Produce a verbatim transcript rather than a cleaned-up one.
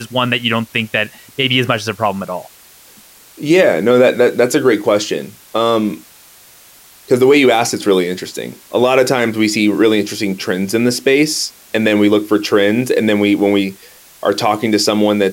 one that you don't think that maybe as much as a problem at all? Yeah, no, that, that that's a great question. Um, because the way you asked it's really interesting. A lot of times we see really interesting trends in the space, and then we look for trends, and then we when we are talking to someone that